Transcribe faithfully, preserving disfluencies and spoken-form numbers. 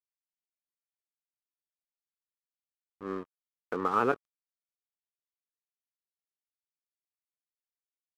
إمم. كان معاها لك؟